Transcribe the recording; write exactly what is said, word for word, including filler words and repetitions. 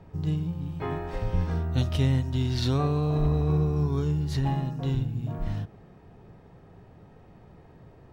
And candy's always handy.